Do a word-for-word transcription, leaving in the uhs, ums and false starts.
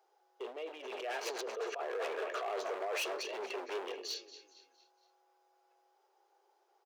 It may be the gases of the firing that cause the Martians inconvenience.